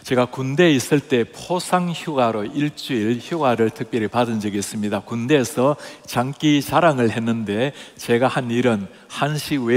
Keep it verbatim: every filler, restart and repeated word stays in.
제가 군대에 있을 때 포상휴가로 일주일 휴가를 특별히 받은 적이 있습니다. 군대에서 장기 자랑을 했는데 제가 한 일은 한시 외